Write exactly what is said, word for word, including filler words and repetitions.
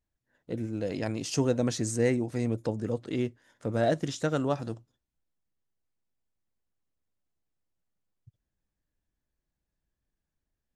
ال... يعني الشغل ده ماشي ازاي، وفاهم التفضيلات ايه، فبقى قادر يشتغل لوحده.